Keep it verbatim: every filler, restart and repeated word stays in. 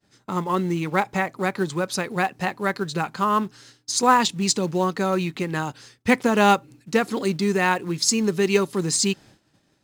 um, on the Rat Pack Records website, rat pack records dot com slash Beasto Blanco. You can uh, pick that up. Definitely do that. We've seen the video for the sequel.